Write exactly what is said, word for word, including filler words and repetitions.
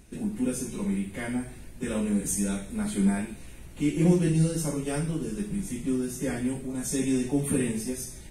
Cultura Centroamericana de la Universidad Nacional, que hemos venido desarrollando desde el principio de este año una serie de conferencias